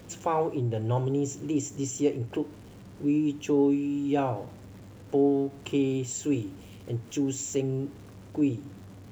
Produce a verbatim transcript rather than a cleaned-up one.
found in the nominees' list this year include Wee Cho Yaw, Poh Kay Swee and Choo Seng Quee